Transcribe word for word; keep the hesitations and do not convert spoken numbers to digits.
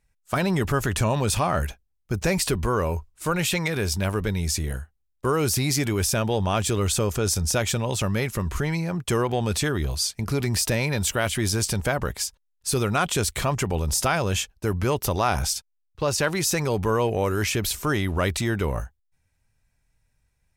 Finding your perfect home was hard, but thanks to Burrow, furnishing it has never been easier. Burrow's easy-to-assemble modular sofas and sectionals are made from premium, durable materials, including stain and scratch-resistant fabrics. So they're not just comfortable and stylish, they're built to last. Plus, every single Burrow order ships free right to your door.